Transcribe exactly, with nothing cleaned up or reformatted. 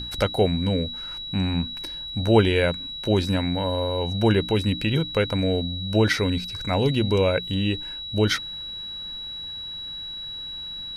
в таком, ну, более позднем, в более поздний период, поэтому больше у них технологий было и больше